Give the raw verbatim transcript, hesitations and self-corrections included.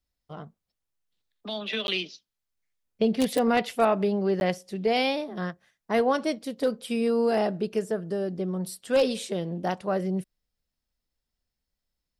Bonjour, Lise. Thank you so much for being with us today. Uh, I wanted to talk to you uh, because of the demonstration that was in